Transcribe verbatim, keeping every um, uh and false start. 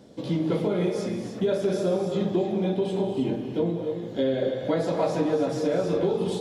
Química forense e a seção de documentoscopia. Então, é, com essa parceria da CESA, todos